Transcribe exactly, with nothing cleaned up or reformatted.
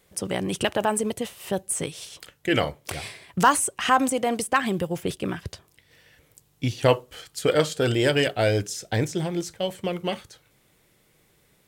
zu werden. Ich glaube, da waren Sie Mitte vierzig. Genau, ja. Was haben Sie denn bis dahin beruflich gemacht? Ich habe zuerst eine Lehre als Einzelhandelskaufmann gemacht.